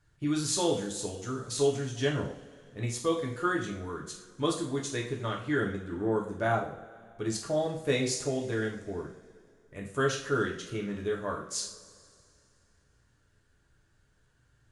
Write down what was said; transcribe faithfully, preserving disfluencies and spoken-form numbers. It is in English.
He was a soldier's soldier, a soldier's general, and he spoke encouraging words, most of which they could not hear amid the roar of the battle, but his calm face told their import, and fresh courage came into their hearts.